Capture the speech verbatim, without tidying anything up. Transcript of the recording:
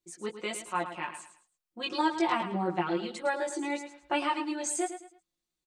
with this podcast. We'd love to add more value to our listeners by having you assist